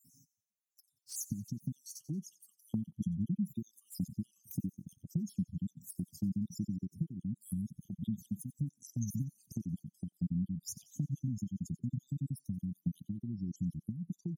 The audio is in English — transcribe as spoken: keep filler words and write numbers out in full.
Organizations